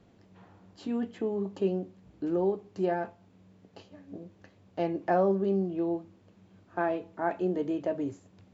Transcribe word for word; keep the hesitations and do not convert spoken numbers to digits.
Chew Choo Keng Low Thia Khiang and Alvin Yeo Hai are in the database